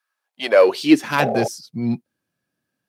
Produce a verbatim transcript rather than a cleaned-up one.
you know, he's had this